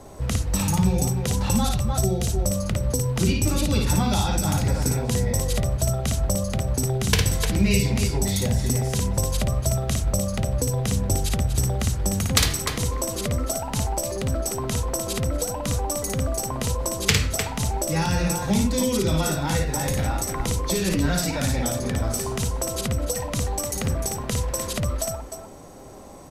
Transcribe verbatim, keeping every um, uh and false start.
玉の玉こうグリップのところに玉がある感じがするのでイメージもすごくしやすいです。いやーでもコントロールがまだ慣れてないから徐々に慣らしていかなきゃなと思います。